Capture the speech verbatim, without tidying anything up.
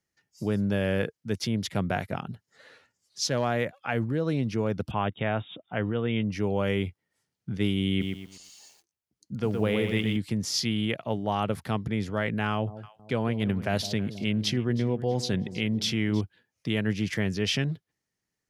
when the the teams come back on. So I I really enjoy the podcasts. I really enjoy the the, the way, way that you can see a lot of companies right now going and investing into renewables and into the energy transition.